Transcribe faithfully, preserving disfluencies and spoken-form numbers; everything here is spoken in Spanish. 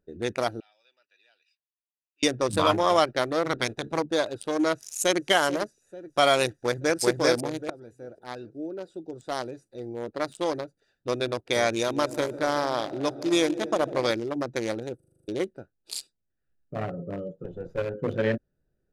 de traslado de materiales. Y entonces vamos Vale. abarcando de repente propia zonas cercanas para después ver si podemos establecer algunas sucursales en otras zonas donde nos quedaría más cerca los clientes para proveerles los materiales de forma directa. Claro, claro, pues ese pues sería